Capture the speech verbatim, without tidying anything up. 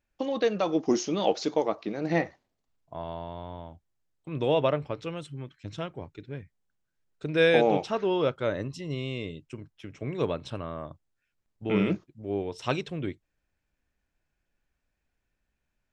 선호된다고 볼 수는 없을 것 같기는 해. 아, 그럼 너가 말한 관점에서 보면 또 괜찮을 것 같기도 해. 근데 또 어, 차도 약간 엔진이 좀 지금 종류가 많잖아. 뭐 음? 뭐 사 기통도